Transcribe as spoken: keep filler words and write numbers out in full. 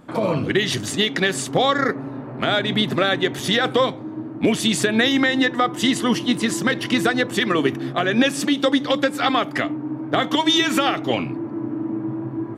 Když vznikne spor, má-li být mládě přijato, musí se nejméně dva příslušníci smečky za ně přimluvit, ale nesmí to být otec a matka. Takový je zákon.